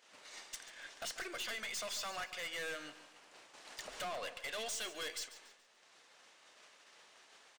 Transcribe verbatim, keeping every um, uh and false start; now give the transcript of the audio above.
That's pretty much how you make yourself sound like a um, Dalek. It also works